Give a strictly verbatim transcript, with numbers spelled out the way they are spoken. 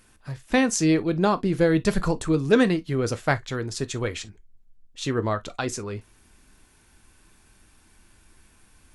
I fancy it would not be very difficult to eliminate you as a factor in the situation, she remarked icily.